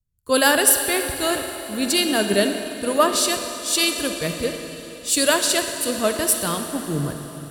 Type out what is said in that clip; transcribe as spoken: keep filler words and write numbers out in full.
کولارس پٮ۪ٹھ کٔر وجے نگرن ترٛواہ شیتھ شیٚیہِ ترٕہ پٮ۪ٹھٕ شُراہ شیتھ ژُہٲٹھس تام حکوٗمت۔